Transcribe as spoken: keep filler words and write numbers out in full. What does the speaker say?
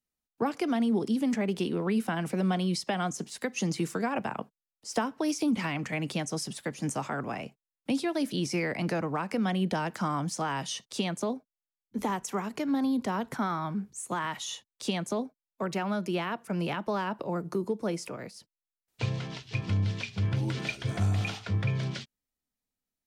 Rocket Money will even try to get you a refund for the money you spent on subscriptions you forgot about. Stop wasting time trying to cancel subscriptions the hard way. Make your life easier and go to rocketmoney.com slash cancel. That's rocketmoney.com slash cancel or download the app from the Apple app or Google Play stores.